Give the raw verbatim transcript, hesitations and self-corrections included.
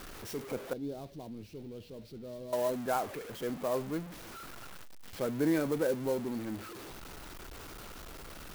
السكة التانية اطلع من الشغل اشرب سيجارة وارجع. فهمت قصدي؟ فالدنيا بدأت برضه من هنا.